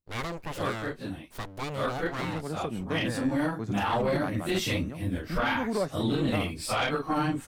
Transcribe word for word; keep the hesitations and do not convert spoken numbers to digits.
Dark kryptonite. Dark kryptonite stops ransomware, malware, and phishing in their tracks, eliminating cybercrime.